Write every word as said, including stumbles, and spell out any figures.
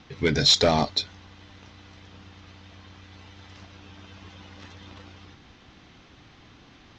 with a start.